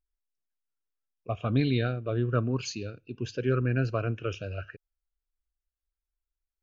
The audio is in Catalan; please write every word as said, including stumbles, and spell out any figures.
La família va viure a Múrcia i posteriorment es varen traslladar a Getafe.